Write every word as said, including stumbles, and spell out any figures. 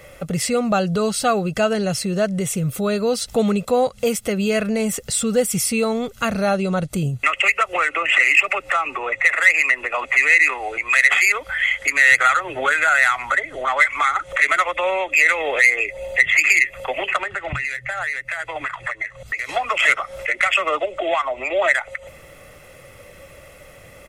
La prisión baldosa, ubicada en la ciudad de Cienfuegos, comunicó este viernes su decisión a Radio Martí. No estoy de acuerdo en seguir soportando este régimen de cautiverio inmerecido y me declaro en huelga de hambre una vez más. Primero que todo quiero eh, exigir, conjuntamente con mi libertad, la libertad de todos mis compañeros. Que el mundo sepa que en caso de que algún cubano muera